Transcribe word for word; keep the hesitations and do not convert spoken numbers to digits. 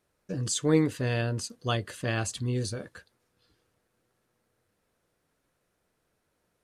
And swing fans like fast music.